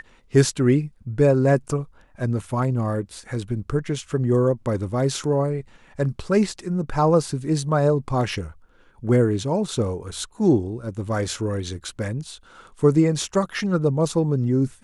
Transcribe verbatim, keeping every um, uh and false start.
History, belles-lettres, and the fine arts has been purchased from Europe by the Viceroy and placed in the palace of Ismail Pasha, where is also a school at the Viceroy's expense for the instruction of the Mussulman youth